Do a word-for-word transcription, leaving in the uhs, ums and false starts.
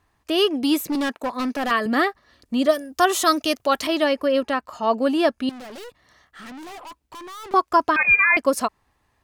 प्रत्येक बिस मिनटको अन्तरालमा निरन्तर सङ्केत पठाइरहेको एउटा खगोलीय पिण्डले हामीलाई अक्क न बक्क पारिरहेको छ।